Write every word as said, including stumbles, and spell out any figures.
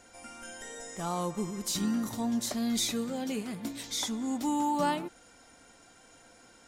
道不尽红尘奢恋，数不完。